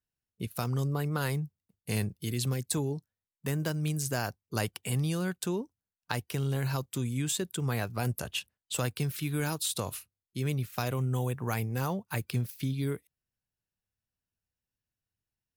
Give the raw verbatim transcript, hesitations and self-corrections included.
If I'm not my mind and it is my tool, then that means that, like any other tool, I can learn how to use it to my advantage. So I can figure out stuff. Even if I don't know it right now, I can figure